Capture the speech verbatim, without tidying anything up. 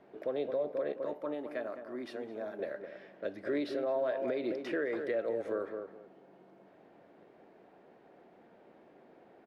Put any, don't, put any, don't put any kind of grease or anything on there. Now, the grease and all that may deteriorate that over